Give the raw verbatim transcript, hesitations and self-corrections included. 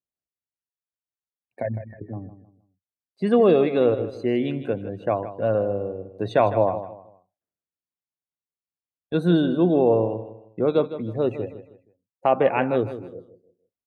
感觉上，其实我有一个谐音梗的笑呃的笑话，就是如果有一个比特犬，它被安乐死了，